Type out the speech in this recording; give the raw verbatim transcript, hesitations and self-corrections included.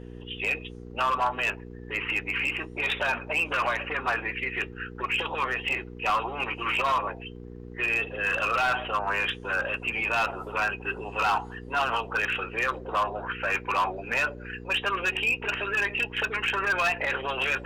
suficientes. Normalmente tem sido difícil, este ano ainda vai ser mais difícil, porque estou convencido que alguns dos jovens que uh, abraçam esta atividade durante o verão não vão querer fazê-lo por algum receio, por algum medo, mas estamos aqui para fazer aquilo que sabemos fazer bem, é resolver